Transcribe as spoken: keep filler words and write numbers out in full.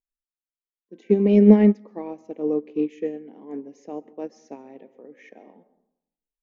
The two main lines cross at a location on the southwest side of Rochelle.